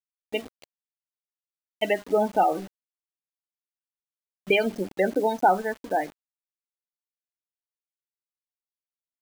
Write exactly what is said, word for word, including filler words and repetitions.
É Bento Gonçalves. Bento. Bento Gonçalves é a cidade.